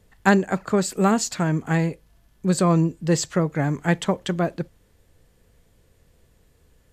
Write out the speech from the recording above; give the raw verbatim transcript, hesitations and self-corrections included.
And of course, last time I was on this program, I talked about the